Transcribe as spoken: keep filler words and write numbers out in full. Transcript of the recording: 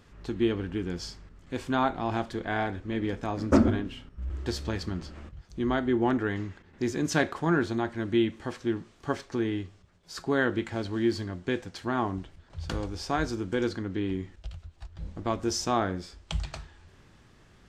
to be able to do this. If not, I'll have to add maybe a thousandth of an inch displacement. You might be wondering, these inside corners are not going to be perfectly perfectly square because we're using a bit that's round. So the size of the bit is going to be about this size.